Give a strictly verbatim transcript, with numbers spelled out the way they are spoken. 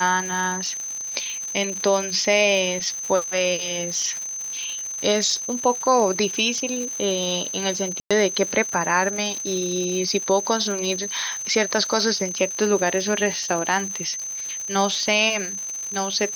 semanas. Entonces, pues es un poco difícil eh, en el sentido de qué prepararme y si puedo consumir ciertas cosas en ciertos lugares o restaurantes. No sé, no sé